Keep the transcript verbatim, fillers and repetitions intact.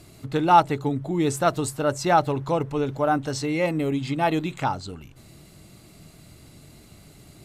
coltellate con cui è stato straziato il corpo del quarantaseienne originario di Casoli.